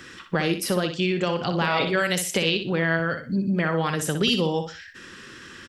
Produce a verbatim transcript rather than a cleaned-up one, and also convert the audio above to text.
right? So like you don't allow, you're in a state where marijuana is illegal.